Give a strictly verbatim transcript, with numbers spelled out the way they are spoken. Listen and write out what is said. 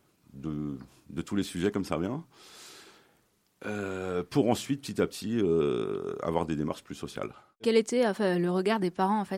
de, de tous les sujets comme ça vient, euh, pour ensuite, petit à petit, euh, avoir des démarches plus sociales. Quel était enfin, le regard des parents en fait,